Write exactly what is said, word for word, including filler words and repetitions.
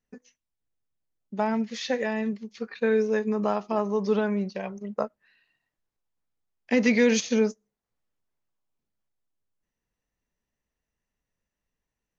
Ben bu şey yani bu fıkra üzerine daha fazla duramayacağım burada. Hadi görüşürüz.